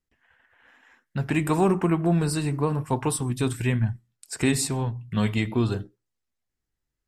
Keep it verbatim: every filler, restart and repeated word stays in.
На переговоры по любому из этих главных вопросов уйдет время, скорее всего, многие годы.